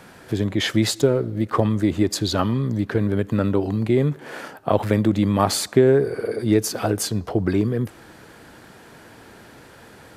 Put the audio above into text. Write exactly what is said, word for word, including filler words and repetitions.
Wir sind Geschwister, wie kommen wir hier zusammen, wie können wir miteinander umgehen, auch wenn du die Maske jetzt als ein Problem empfindest.